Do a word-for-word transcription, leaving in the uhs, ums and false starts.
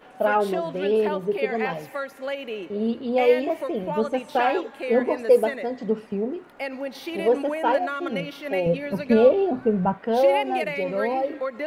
traumas deles e tudo mais. E, e aí, assim, você sai, eu gostei bastante do filme, e você sai assim, é, ok, um filme bacana, de herói,